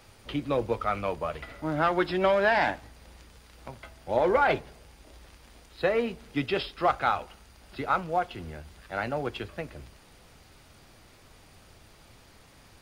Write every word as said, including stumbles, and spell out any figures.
Keep no book on nobody. Well, how would you know that? Oh, all right. Say you just struck out. See, I'm watching you, and I know what you're thinking.